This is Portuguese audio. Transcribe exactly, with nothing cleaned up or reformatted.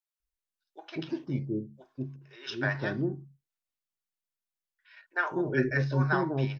O que O que que tipo? O- Em Espanha? Espanha? Não, Não, o- é, é é zona semifinal. Alpina.